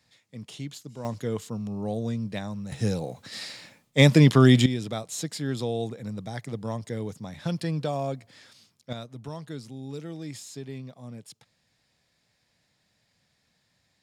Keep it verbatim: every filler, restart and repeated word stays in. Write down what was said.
and keeps the Bronco from rolling down the hill. Anthony Parigi is about six years old and in the back of the Bronco with my hunting dog. Uh, the Bronco's literally sitting on its